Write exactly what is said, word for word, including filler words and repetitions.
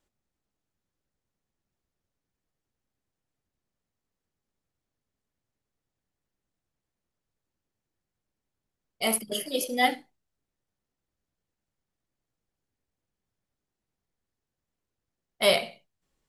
É difícil, né? É.